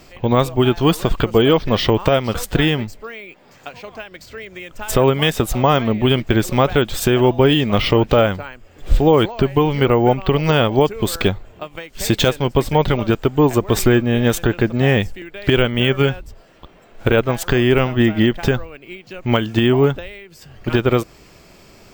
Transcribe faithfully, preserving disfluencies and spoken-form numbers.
У нас будет выставка боев на Showtime Extreme. Целый месяц мая мы будем пересматривать все его бои на Showtime. Флойд, ты был в мировом турне, в отпуске. Сейчас мы посмотрим, где ты был за последние несколько дней. Пирамиды, рядом с Каиром в Египте, Мальдивы, где ты раз...